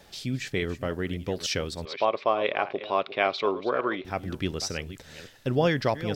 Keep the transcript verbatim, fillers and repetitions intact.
huge favor by rating both shows on Spotify, Apple Podcasts, or wherever you happen to be listening. And while you're dropping us